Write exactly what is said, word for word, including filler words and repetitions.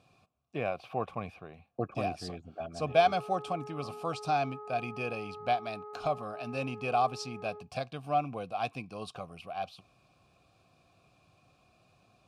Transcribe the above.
Yeah, it's four twenty-three. four twenty-three yeah, so, is the Batman. So Batman four twenty-three was the first time that he did a Batman cover, and then he did obviously that detective run where the, I think those covers were absolutely.